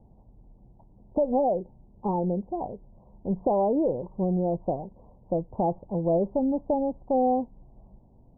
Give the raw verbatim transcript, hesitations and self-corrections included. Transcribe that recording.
Say, hey, I'm in charge. And so are you when you're a third. So press away from the center square,